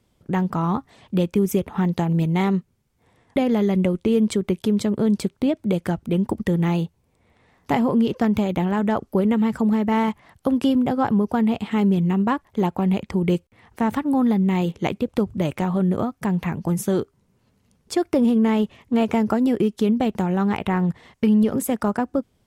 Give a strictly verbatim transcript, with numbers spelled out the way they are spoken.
đang có để tiêu diệt hoàn toàn miền Nam. Đây là lần đầu tiên Chủ tịch Kim Jong-un trực tiếp đề cập đến cụm từ này. Tại Hội nghị Toàn thể Đảng Lao động cuối năm hai không hai ba, ông Kim đã gọi mối quan hệ hai miền Nam Bắc là quan hệ thù địch và phát ngôn lần này lại tiếp tục đẩy cao hơn nữa căng thẳng quân sự. Trước tình hình này, ngày càng có nhiều ý kiến bày tỏ lo ngại rằng Bình Nhưỡng sẽ có các bước